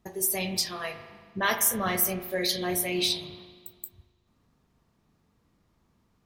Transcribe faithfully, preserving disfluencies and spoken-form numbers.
at the same time, maximizing fertilization.